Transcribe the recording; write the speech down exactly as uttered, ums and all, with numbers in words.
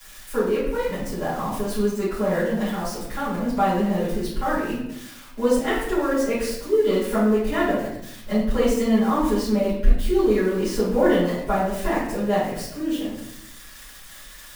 for the appointment to that office was declared in the House of Commons by the head of his party, was afterwards excluded from the cabinet and placed in an office made peculiarly subordinate by the fact of that exclusion.